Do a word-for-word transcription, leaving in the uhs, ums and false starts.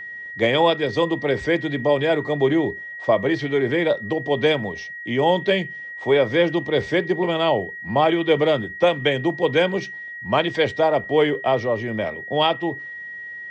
Ganhou a adesão do prefeito de Balneário Camboriú, Fabrício de Oliveira, do Podemos. E ontem foi a vez do prefeito de Blumenau, Mário Debrandi, também do Podemos, manifestar apoio a Jorginho Melo. Um ato